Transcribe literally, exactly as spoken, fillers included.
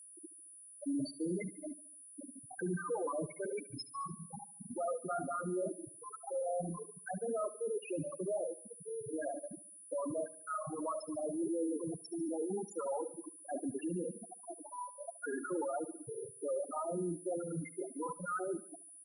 control actually was not done yet. Um, I think I'll finish it today. Yeah. So next time you're watching my video, you're going to see the intro at the beginning. Pretty cool, right? So I'm going to get working on it.